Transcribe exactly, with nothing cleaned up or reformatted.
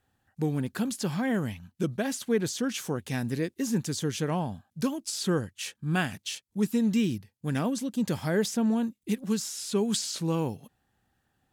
But when it comes to hiring, the best way to search for a candidate isn't to search at all. Don't search, match with Indeed. When I was looking to hire someone, it was so slow.